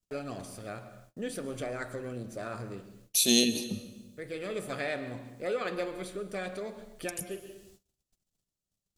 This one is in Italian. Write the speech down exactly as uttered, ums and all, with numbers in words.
la nostra, noi siamo già là a colonizzarli, Sì, perché noi lo faremmo. E allora andiamo per scontato che anche